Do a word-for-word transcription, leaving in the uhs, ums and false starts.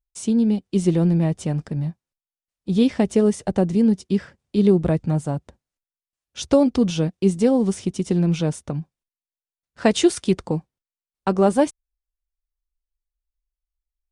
синими и зелеными оттенками. Ей хотелось отодвинуть их или убрать назад. Что он тут же и сделал восхитительным жестом. «Хочу скидку». А глаза